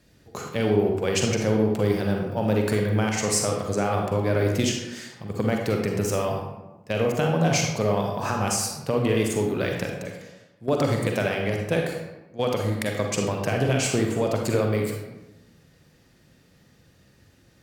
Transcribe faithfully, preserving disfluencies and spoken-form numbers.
Európa, és nem csak európai, hanem amerikai, meg más országoknak az állampolgárait is, amikor megtörtént ez a terrortámadás, akkor a, a Hamas tagjai fogul ejtettek. Voltak, akiket elengedtek, voltak, akikkel kapcsolatban tárgyalás folyik, voltak, akiről még